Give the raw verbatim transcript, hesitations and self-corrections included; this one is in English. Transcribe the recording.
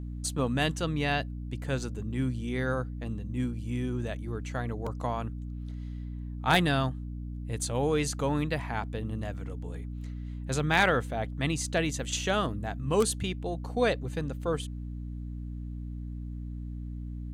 momentum yet because of the new year and the new you that you were trying to work on. I know, it's always going to happen inevitably. As a matter of fact, many studies have shown that most people quit within the first